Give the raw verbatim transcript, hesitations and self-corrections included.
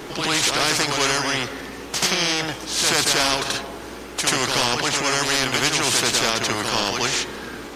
Please, I think what every team sets out to accomplish, what every individual sets out to accomplish,